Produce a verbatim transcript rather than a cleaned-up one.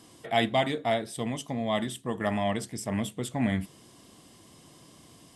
Hay varios, ah, somos como varios programadores que estamos pues como en